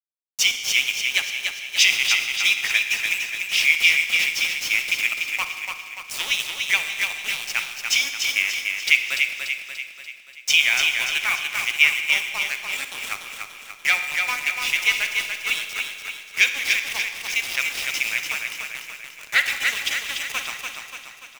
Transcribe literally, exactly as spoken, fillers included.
进行一样，事实上你肯定时间是金钱这个地方，所以让我让我问一下，金钱这个这个这个这个，既然我们的大部分时间都放在工作上，让我们花点时间来对对人们是靠些什么事情来换来换来，而他们又真正换到换到换到换到。